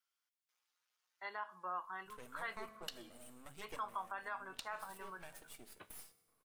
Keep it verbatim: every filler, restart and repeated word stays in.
Elle arbore un look très épouillé, mettant en valeur le cadre et le motif.